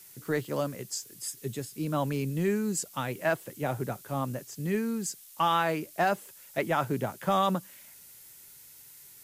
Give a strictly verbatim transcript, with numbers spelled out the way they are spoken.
the curriculum, it's, it's it just email me, newsif at yahoo dot com. That's newsif at yahoo dot com.